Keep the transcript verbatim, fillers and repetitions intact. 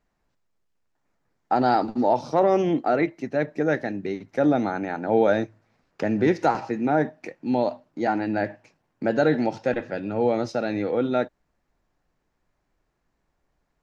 انا مؤخرا قريت كتاب كده كان بيتكلم عن يعني هو ايه، كان بيفتح في دماغك م... يعني انك مدارج مختلفة، ان هو مثلا يقول لك